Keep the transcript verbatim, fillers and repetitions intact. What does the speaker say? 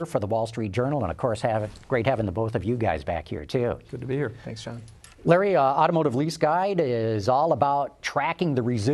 for the Wall Street Journal, and of course, have it, great having the both of you guys back here too. Good to be here. Thanks, John. Larry, uh, Automotive Lease Guide is all about tracking the residual